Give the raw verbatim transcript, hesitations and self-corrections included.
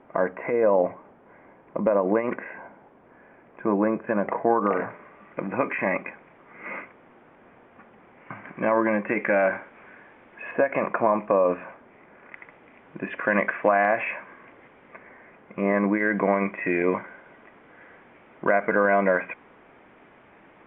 our tail about a length to a length and a quarter of the hook shank. Now we're going to take a second clump of this Krennic flash, and we're going to wrap it around our